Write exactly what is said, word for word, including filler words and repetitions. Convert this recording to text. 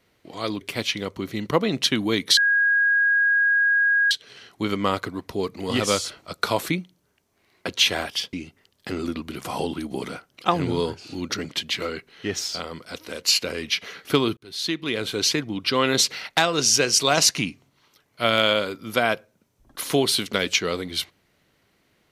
I look catching up with him probably in two weeks with a market report, and we'll yes. have a, a coffee, a chat, and a little bit of holy water. Oh, and nice. we'll we'll drink to Joe yes. um, at that stage. Philippa Sibley, as I said, will join us. Alice Zaslavsky, uh, that force of nature, I think, is